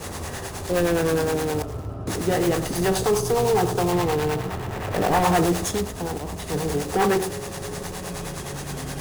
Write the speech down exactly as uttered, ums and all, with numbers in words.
Il y, y a plusieurs chansons, attends, euh, alors on aura des titres, alors, plein d'extraits.